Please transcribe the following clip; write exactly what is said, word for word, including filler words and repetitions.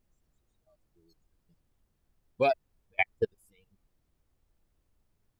But back to the thing.